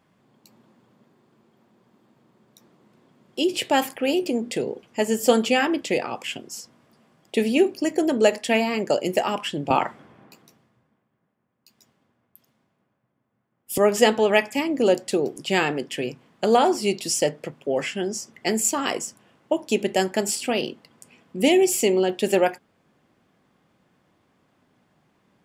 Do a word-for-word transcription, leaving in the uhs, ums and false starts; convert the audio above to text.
Each path creating tool has its own geometry options. To view, click on the black triangle in the option bar. For example, rectangular tool geometry allows you to set proportions and size or keep it unconstrained, very similar to the rectangle.